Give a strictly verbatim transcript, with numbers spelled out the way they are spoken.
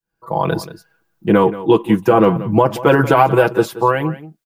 on is, you know, look, you've done a much better job of that this spring.